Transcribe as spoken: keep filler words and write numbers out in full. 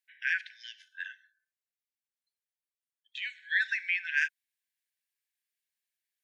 I have to live with them. Do you really mean that I...